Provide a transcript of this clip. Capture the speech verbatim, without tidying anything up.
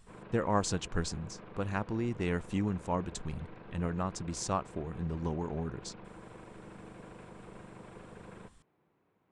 There are such persons, but happily they are few and far between, and are not to be sought for in the lower orders.